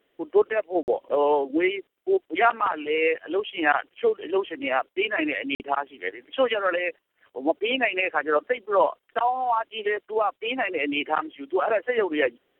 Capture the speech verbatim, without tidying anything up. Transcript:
ကိုတိုးတက်ဖို့ပေါ့ဟိုဝေးကိုရမှလည်းအလုပ်ရှင်ကချုပ်အလုပ်ရှင်တွေကပေးနိုင်တဲ့အနေအထားရှိတယ်တချို့ကျတော့လည်းဟိုမပေးနိုင်တဲ့အခါကျတော့သိပ်ပြီးတော့တောင်းအားကြီးလေ तू ကပေးနိုင်တဲ့အနေအထားမရှိဘူး तू အဲ့ဒါစက်ရုပ်တွေက